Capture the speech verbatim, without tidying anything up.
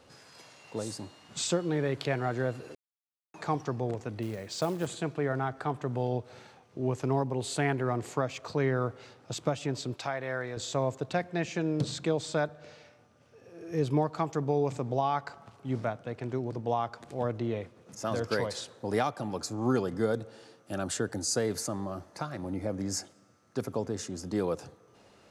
glazing? Certainly they can, Roger. Comfortable with a D A. Some just simply are not comfortable with an orbital sander on fresh clear, especially in some tight areas. So if the technician's skill set is more comfortable with a block, you bet they can do it with a block or a D A. Sounds Their great. Choice. Well, the outcome looks really good, and I'm sure can save some uh, time when you have these difficult issues to deal with.